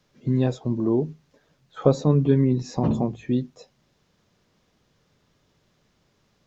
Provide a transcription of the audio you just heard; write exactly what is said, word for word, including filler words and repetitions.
Vignas-en-Bloz, soixante-deux mille cent trente-huit